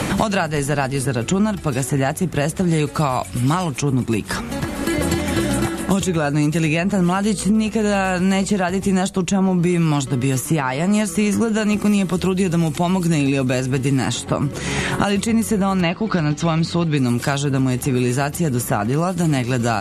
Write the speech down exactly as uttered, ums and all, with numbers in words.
Od rada je zaradio za računar, pa ga seljaci predstavljaju kao malo čudnog lika. Očigledno inteligentan mladić nikada neće raditi nešto u čemu bi možda bio sjajan, jer se izgleda niko nije potrudio da mu pomogne ili obezbedi nešto. Ali čini se da on ne kuka nad svojom sudbinom, kaže da mu je civilizacija dosadila, da ne gleda